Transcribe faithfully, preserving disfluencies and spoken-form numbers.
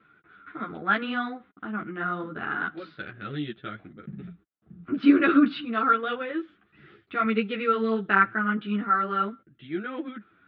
I'm a millennial. I don't know that. What the hell are you talking about? Do you know who Jean Harlow is? Do you want me to give you a little background on Jean Harlow? Do you know who